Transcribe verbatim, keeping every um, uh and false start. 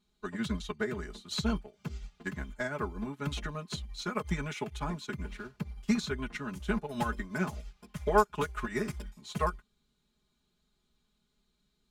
For using Sibelius is simple. You can add or remove instruments, set up the initial time signature, key signature, and tempo marking now, or click Create and start